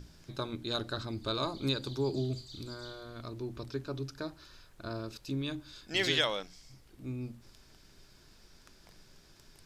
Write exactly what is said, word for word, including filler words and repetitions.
Tam Jarka Hampela, nie, to było u, e, albo u Patryka Dudka e, w teamie. Nie gdzie, widziałem. M,